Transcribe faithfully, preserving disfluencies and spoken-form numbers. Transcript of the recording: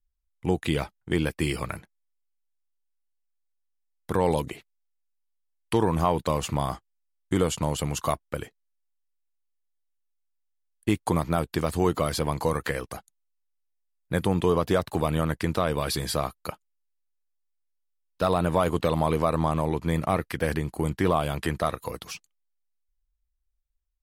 Lukija Ville Tiihonen. Prologi. Turun hautausmaa. Ylösnousemuskappeli. Ikkunat näyttivät huikaisevan korkeilta. Ne tuntuivat jatkuvan jonnekin taivaisiin saakka. Tällainen vaikutelma oli varmaan ollut niin arkkitehdin kuin tilaajankin tarkoitus.